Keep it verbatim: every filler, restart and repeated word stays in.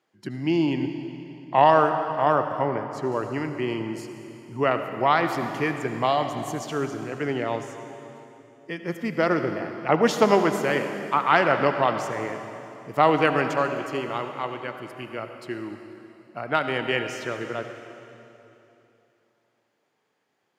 demean our, our opponents, who are human beings, who have wives and kids and moms and sisters and everything else. It, let's be better than that. I wish someone would say it. I, I'd have no problem saying it. If I was ever in charge of a team, I, I would definitely speak up to, uh, not the N B A necessarily, but I